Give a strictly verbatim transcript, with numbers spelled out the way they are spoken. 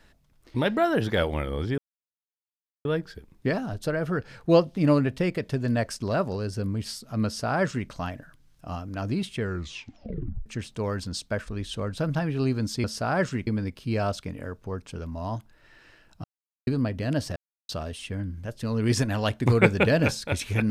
My brother's got one of those. He likes it. Yeah, that's what I've heard. Well, you know, to take it to the next level is a, a massage recliner. Um, now, these chairs, your stores and specialty stores, sometimes you'll even see a massage recliner in the kiosk in airports or the mall. Uh, even my dentist has a massage chair, and that's the only reason I like to go to the dentist, because you can